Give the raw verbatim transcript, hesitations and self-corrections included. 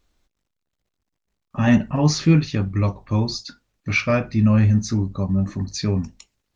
Ein ausführlicher Blogpost beschreibt die neu hinzugekommenen Funktionen.